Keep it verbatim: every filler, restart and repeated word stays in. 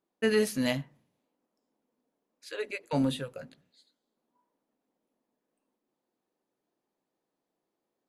それですね。それ結構面白かったです。